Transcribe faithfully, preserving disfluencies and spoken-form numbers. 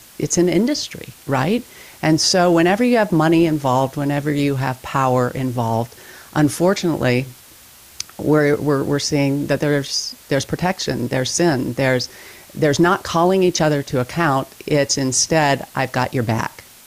it's an industry, right? And so whenever you have money involved, whenever you have power involved, unfortunately, we're we're, we're seeing that there's there's protection, there's sin, there's there's not calling each other to account. It's instead, I've got your back.